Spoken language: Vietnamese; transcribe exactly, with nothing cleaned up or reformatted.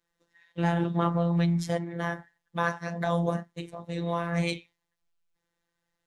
là lúc mà vợ mình sinh là ba tháng đầu thì có bị ngoài